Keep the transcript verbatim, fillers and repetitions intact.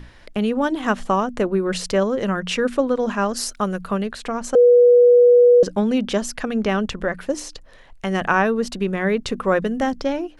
Anyone have thought that we were still in our cheerful little house on the Königstrasse, was only just coming down to breakfast, and that I was to be married to Gräuben that day?